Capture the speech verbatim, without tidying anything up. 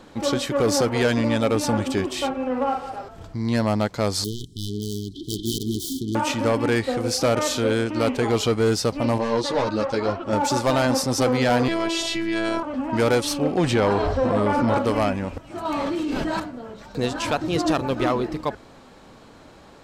Przeciwko zabijaniu nienarodzonych dzieci. Nie ma nakazu ludzi dobrych, wystarczy dlatego, żeby zapanowało zło, dlatego przyzwalając na zabijanie właściwie biorę współudział w mordowaniu. Świat nie jest czarno-biały, tylko